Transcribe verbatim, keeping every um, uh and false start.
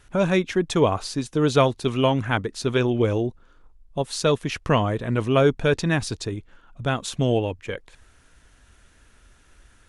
Her hatred to us is the result of long habits of ill will, of selfish pride, and of low pertinacity about small objects.